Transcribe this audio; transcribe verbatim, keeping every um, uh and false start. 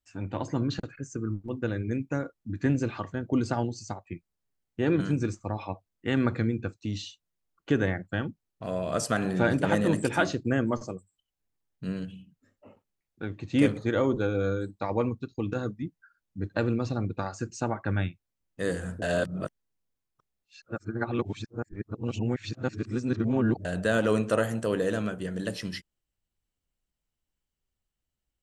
انت اصلا مش هتحس بالمده، لان انت بتنزل حرفيا كل ساعه ونص ساعتين، يا اما امم. تنزل استراحه يا اما كمين تفتيش كده يعني، فاهم؟ اه، اسمع ان فانت الكمين حتى ما هناك بتلحقش كتير. تنام مثلا. امم. كتير كم؟ كتير قوي ده. انت عقبال ما بتدخل دهب دي بتقابل مثلا بتاع ست سبع كمائن. ايه ده؟ ده لو انت رايح انت والعيله ما بيعملكش مشكله؟